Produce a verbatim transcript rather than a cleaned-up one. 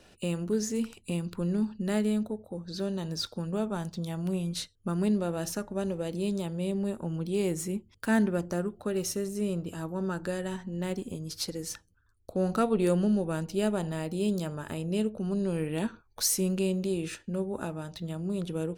Embuzi, empunu nari enkoko zoona nizikundwa abantu nyamwingi. Bamwe nibabaasa kuba nibarya enyama emwe omuri ezi kandi batarikukoresa ezindi ahabw'amagara nari enyikiriza. Kwonka buri omwe omu bantu yaaba narya enyama aine erikumunuurira kusinga endiijo n'obu abantu nyamwingi bari